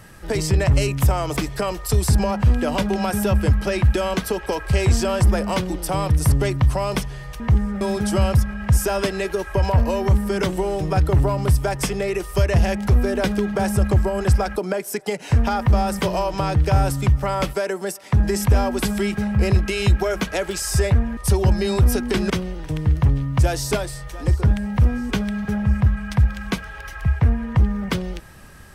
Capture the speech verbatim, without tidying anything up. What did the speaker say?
Patient at eight times, become too smart to humble myself and play dumb. Took occasions like Uncle Tom to scrape crumbs, new drums. Solid nigga for my aura, fill the room like a Roman's vaccinated. For the heck of it, I threw back some Coronas like a Mexican. High fives for all my guys, we prime veterans. This style was free, indeed worth every cent. Too immune to the new. Just shush, nigga.